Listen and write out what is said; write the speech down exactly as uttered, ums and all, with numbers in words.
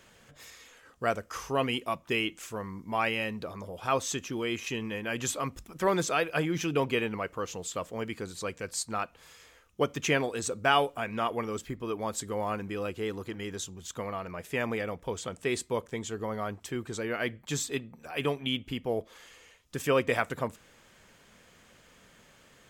Rather crummy update from my end on the whole house situation. And I just, I'm throwing this, I, I usually don't get into my personal stuff only because it's like, that's not what the channel is about. I'm not one of those people that wants to go on and be like, hey, look at me, this is what's going on in my family. I don't post on Facebook. Things are going on too, because I, I just, it, I don't need people to feel like they have to come